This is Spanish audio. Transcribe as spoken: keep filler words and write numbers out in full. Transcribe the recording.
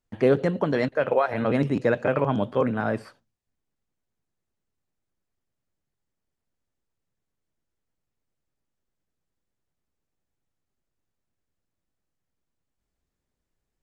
aquellos tiempos cuando había carruajes, no había ni siquiera carros a motor ni nada de eso.